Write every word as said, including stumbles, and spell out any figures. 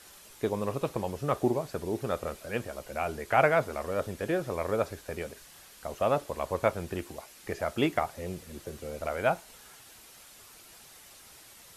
que cuando nosotros tomamos una curva se produce una transferencia lateral de cargas de las ruedas interiores a las ruedas exteriores, causadas por la fuerza centrífuga, que se aplica en el centro de gravedad